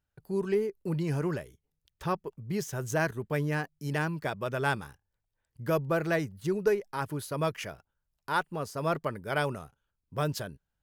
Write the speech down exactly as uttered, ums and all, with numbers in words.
ठाकुरले उनीहरूलाई थप बिस हजार रुपैयाँ इनामका बदलामा गब्बरलाई जिउँदै आफूसमक्ष आत्मसमर्पण गराउन भन्छन्।